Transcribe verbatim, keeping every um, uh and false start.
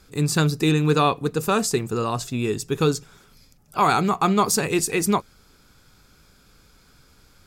in terms of dealing with our with the first team for the last few years. Because, all right, I'm not I'm not saying it's it's not